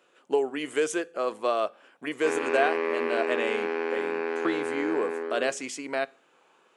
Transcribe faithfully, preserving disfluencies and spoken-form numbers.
little revisit of uh, revisit of that and, uh, and a, a preview of an S E C match.